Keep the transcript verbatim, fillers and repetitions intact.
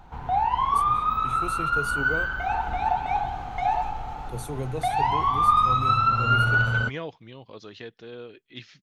Ich wusste nicht, dass sogar, dass sogar das verboten ist. War mir, war mir, mir auch, mir auch. Also ich hätte, ich